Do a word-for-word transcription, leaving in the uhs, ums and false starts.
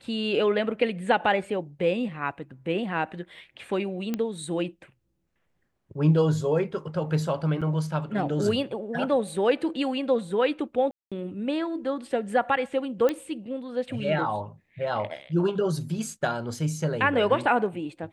que eu lembro que ele desapareceu bem rápido, bem rápido, que foi o Windows oito. Windows oito, então o pessoal também não gostava do Não, Windows o, Win- vinte, o tá? Windows oito e o Windows oito ponto um. Meu Deus do céu, desapareceu em dois segundos este Windows. Real, real. E o Windows Vista, não sei se você Ah, não, lembra, eu né? gostava do Vista.